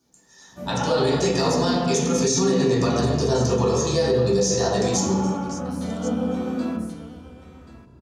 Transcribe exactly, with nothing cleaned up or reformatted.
Actualmente, Kaufman es profesor en el Departamento de Antropología de la Universidad de Pittsburgh.